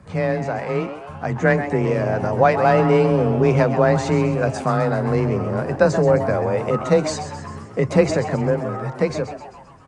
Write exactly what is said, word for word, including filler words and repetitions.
Cans I ate. I drank the, uh, the White Lightning, and we have Guanxi, that's fine, I'm leaving. You know? It doesn't work that way. It takes, it takes a commitment. It takes a